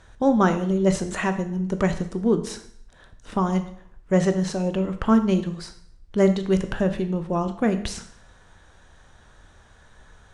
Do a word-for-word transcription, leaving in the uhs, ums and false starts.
All my early lessons have in them the breath of the woods, the fine, resinous odour of pine needles, blended with the perfume of wild grapes.